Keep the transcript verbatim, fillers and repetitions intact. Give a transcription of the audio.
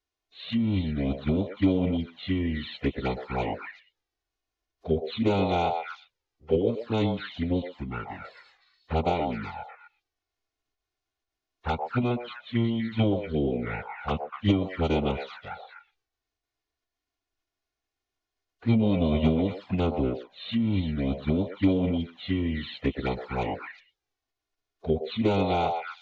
周囲の状況に注意してください。こちらは防災下妻です。ただいま、竜巻注意情報が発表されました。雲の様子など周囲の状況に注意してください。こちらは